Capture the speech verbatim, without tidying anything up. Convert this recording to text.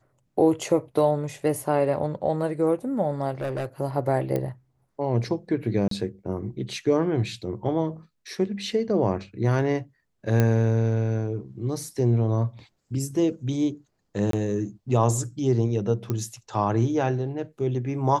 O çöp dolmuş vesaire. On- onları gördün mü, onlarla alakalı haberleri? Aa, çok kötü gerçekten. Hiç görmemiştim. Ama şöyle bir şey de var. Yani eee, nasıl denir ona? Bizde bir eee, yazlık yerin ya da turistik tarihi yerlerin hep böyle bir